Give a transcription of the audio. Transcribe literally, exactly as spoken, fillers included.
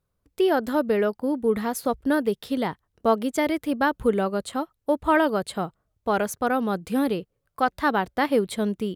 ରାତି ଅଧ ବେଳକୁ ବୁଢ଼ା ସ୍ୱପ୍ନ ଦେଖିଲା ବଗିଚାରେ ଥିବା ଫୁଲଗଛ ଓ ଫଳଗଛ ପରସ୍ପର ମଧ୍ୟରେ କଥାବାର୍ତ୍ତା ହେଉଛନ୍ତି ।